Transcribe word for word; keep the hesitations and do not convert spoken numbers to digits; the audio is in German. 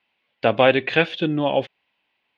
Da beide Kräfte nur auf